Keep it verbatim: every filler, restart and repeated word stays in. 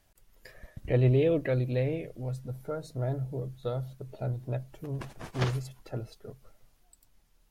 Galileo Galilei was the first man who observed the planet Neptune through his telescope.